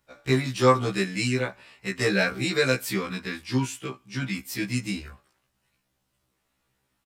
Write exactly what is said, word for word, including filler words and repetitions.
per il giorno dell'ira e della rivelazione del giusto giudizio di Dio.